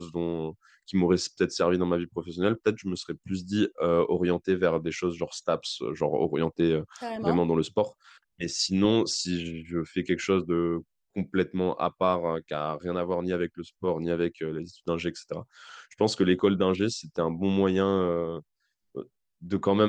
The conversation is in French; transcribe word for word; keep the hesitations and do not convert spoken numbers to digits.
dont, qui m'auraient peut-être servi dans ma vie professionnelle, peut-être je me serais plus dit euh, orienté vers des choses genre STAPS, genre orienté euh, vraiment dans le sport. Et sinon, si je fais quelque chose de complètement à part, hein, qui a rien à voir ni avec le sport, ni avec euh, les études d'ingé, et cetera, je pense que l'école d'ingé, c'était un bon moyen euh, de quand même